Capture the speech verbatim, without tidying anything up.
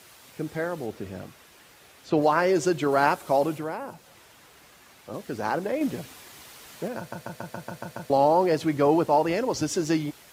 comparable to him. So why is a giraffe called a giraffe? Well, because Adam named him. Yeah. Long as we go with all the animals. This is a